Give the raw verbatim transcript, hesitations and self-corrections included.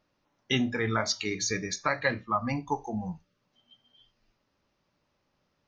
entre las que se destaca el flamenco común.